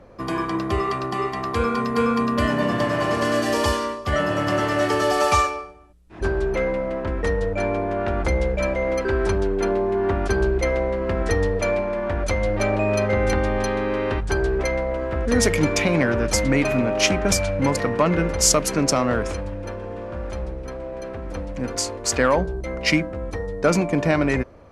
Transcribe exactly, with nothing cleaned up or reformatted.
Here's a container that's made from the cheapest, most abundant substance on Earth. It's sterile, cheap, doesn't contaminate it.